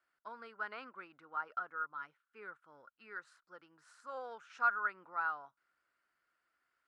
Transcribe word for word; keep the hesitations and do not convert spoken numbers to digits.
Only when angry do I utter my fearful, ear-splitting, soul-shuddering growl.